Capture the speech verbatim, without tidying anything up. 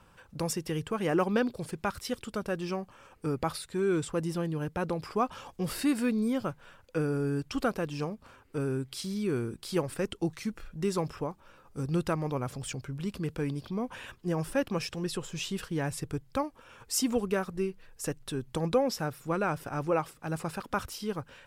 dans ces territoires. Et alors même qu'on fait partir tout un tas de gens euh, parce que, soi-disant, il n'y aurait pas d'emploi, on fait venir euh, tout un tas de gens euh, qui, euh, qui, en fait, occupent des emplois, euh, notamment dans la fonction publique, mais pas uniquement. Et en fait, moi, je suis tombée sur ce chiffre il y a assez peu de temps. Si vous regardez cette tendance à, voilà, à, vouloir à la fois faire partir